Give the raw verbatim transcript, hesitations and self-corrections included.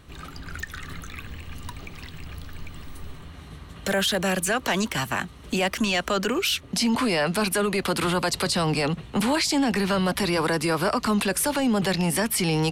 Proszę bardzo, pani kawa. Jak mija podróż? Dziękuję, bardzo lubię podróżować pociągiem. Właśnie nagrywam materiał radiowy o kompleksowej modernizacji linii